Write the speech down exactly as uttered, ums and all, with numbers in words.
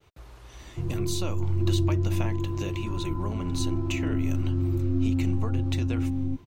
And so, despite the fact that he was a Roman centurion, he converted to their